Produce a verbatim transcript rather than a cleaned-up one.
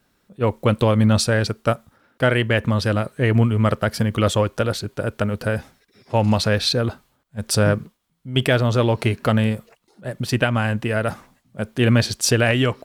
joukkueen toiminnassa edes, että Gary Bettman siellä ei mun ymmärtääkseni kyllä soittele sitten, että nyt hei, homma seis siellä. Että se, mikä se on se logiikka, niin sitä mä en tiedä. Että ilmeisesti siellä ei ole